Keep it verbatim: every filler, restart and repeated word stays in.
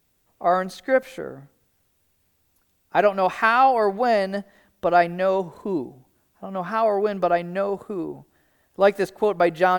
are in Scripture. I don't know how or when, but I know who. I don't know how or when, but I know who. I like this quote by John